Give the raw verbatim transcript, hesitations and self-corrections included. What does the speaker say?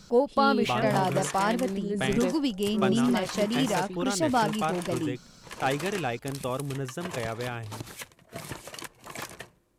ಕೋಪಾವಿಷ್ಟಳಾದ ಪಾರ್ವತಿ ಭೃಗುವಿಗೆ ನಿನ್ನ ಶರೀರ ಕೃಶವಾಗಿ ಹೋಗಲಿ. टाइगर इलाइकनि तौरु मुनज़्ज़म कया विया आहिनि.